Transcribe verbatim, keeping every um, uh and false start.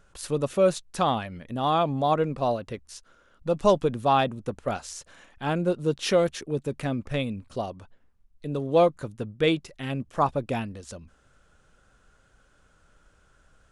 For the first time in our modern politics, the pulpit vied with the press, and the, the church with the campaign club, in the work of debate and propagandism.